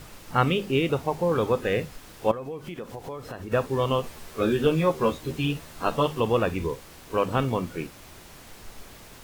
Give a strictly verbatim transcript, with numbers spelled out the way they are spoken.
আমি এই দশকৰ লগতে পৰৱৰ্তী দশকৰ চাহিদা পূৰণত প্ৰয়োজনীয় প্ৰস্তুতি হাতত ল'ব লাগিব, প্ৰধানমন্ত্ৰী।